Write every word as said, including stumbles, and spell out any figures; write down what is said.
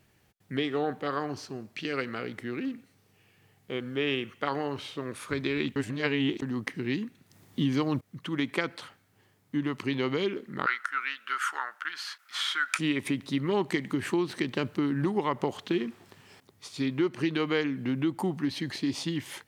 Mes grands-parents sont Pierre et Marie Curie. Mes parents sont Frédéric Fusneri et Joliot Curie. Ils ont tous les quatre eu le prix Nobel, Marie Curie deux fois en plus, ce qui est effectivement quelque chose qui est un peu lourd à porter. Ces deux prix Nobel de deux couples successifs